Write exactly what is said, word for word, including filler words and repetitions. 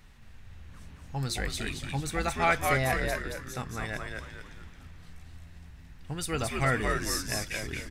Home is right here. Home is where the heart's at. Yeah, yeah, something like that. Home is where the heart is, actually.